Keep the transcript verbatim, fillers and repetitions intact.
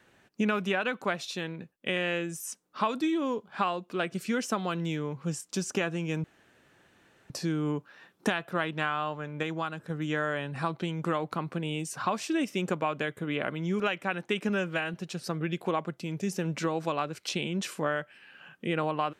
You know, the other question is, how do you help, like if you're someone new who's just getting into tech right now and they want a career and helping grow companies, how should they think about their career? I mean, you like kind of taken advantage of some really cool opportunities and drove a lot of change for, you know, a lot